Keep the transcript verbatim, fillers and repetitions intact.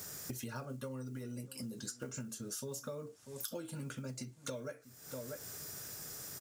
If you haven't, don't worry, there'll be a link in the description to the source code, or you can implement it direct, direct.